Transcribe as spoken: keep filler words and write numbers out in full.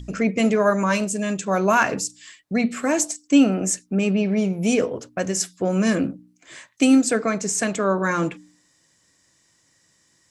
creep into our minds and into our lives, repressed things may be revealed by this full moon. Themes are going to center around